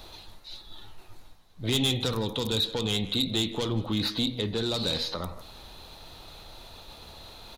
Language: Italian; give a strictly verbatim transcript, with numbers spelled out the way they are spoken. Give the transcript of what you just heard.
Viene interrotto da esponenti dei qualunquisti e della destra.